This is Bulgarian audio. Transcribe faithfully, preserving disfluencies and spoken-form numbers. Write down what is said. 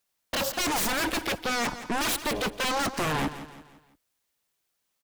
представи жената като нещо допълнително.